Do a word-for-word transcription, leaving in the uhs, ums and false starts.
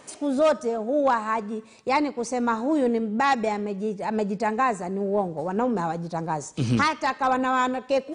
siku zote huwa haji, yani kusema huyu ni mbabe amejitangaza ni uongo. Wanaume hawajitangazi. Mm -hmm. Hata kwa wanawake